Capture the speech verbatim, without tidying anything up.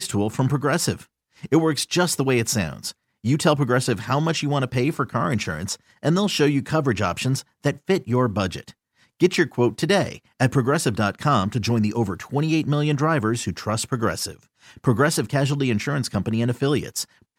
tool from Progressive. It works just the way it sounds. You tell Progressive how much you want to pay for car insurance, and they'll show you coverage options that fit your budget. Get your quote today at Progressive dot com to join the over twenty-eight million drivers who trust Progressive. Progressive Casualty Insurance Company and Affiliates.